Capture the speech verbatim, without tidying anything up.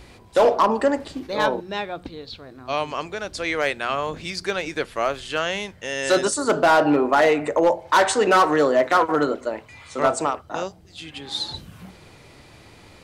Don't. I'm gonna keep. They have oh. Mega Pierce right now. Um, I'm gonna tell you right now. He's gonna either Frost Giant and. So this is a bad move. I well, actually, not really. I got rid of the thing, so that's not bad. Well, did you just?